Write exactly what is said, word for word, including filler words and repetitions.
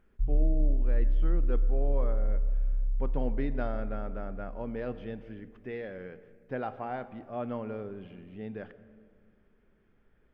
pour être sûr de ne pas, euh, pas tomber dans, dans, dans, dans « Ah oh merde, j'écoutais euh, telle affaire, puis ah oh non, là, je viens de